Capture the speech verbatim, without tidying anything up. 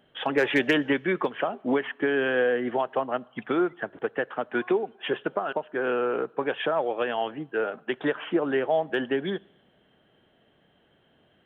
s'engager dès le début comme ça, ou est-ce qu'ils vont attendre un petit peu, c'est peut-être un peu tôt, je ne sais pas. Je pense que Pogačar aurait envie de, d'éclaircir les rangs dès le début.